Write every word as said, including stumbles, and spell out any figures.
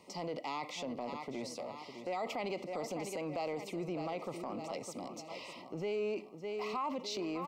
intended action by the producer. They are trying to get the person to sing better through the microphone placement. They have achieved